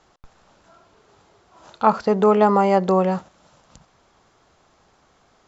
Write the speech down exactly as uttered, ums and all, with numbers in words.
ах ты доля моя доля